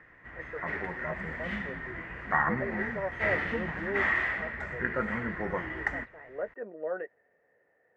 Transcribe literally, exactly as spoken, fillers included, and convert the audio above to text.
일단 정신 뽑아. Let them learn it.